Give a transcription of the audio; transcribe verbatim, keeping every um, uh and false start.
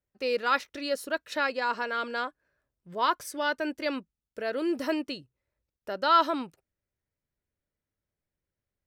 ते राष्ट्रियसुरक्षायाः नाम्ना वाक्स्वातन्त्र्यं प्ररुन्धन्ति तदाहं